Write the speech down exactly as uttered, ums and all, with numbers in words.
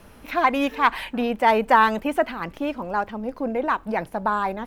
ค่ะดีค่ะดีใจจังที่สถานที่ของเราทำให้คุณได้หลับอย่างสบายนะ